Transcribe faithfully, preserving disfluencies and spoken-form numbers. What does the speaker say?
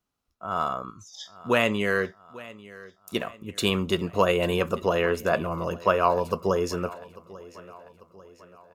Um, when you're, when you're, you know, your team didn't play any of the players that normally play all of the plays in the.